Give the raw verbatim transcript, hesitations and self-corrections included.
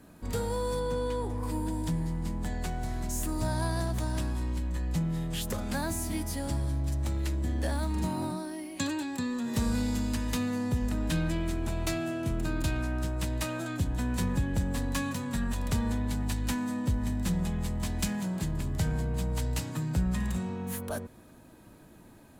Духу слава, что нас ведет домой. В